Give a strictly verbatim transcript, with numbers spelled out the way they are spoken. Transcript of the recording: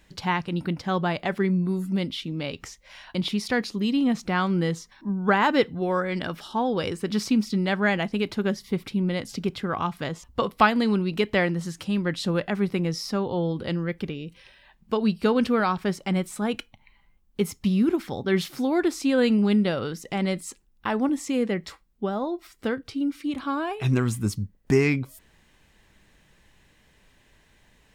attack, and you can tell by every movement she makes. And she starts leading us down this rabbit warren of hallways that just seems to never end. I think it took us fifteen minutes to get to her office. But finally, when we get there, and this is Cambridge, so everything is so old and rickety, but we go into her office and it's like, it's beautiful. There's floor to ceiling windows, and it's, I want to say they're twelve, thirteen feet high. And there was this big